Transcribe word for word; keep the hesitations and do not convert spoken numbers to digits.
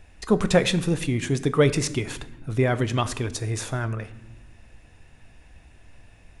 Physical protection for the future is the greatest gift of the average muscular to his family.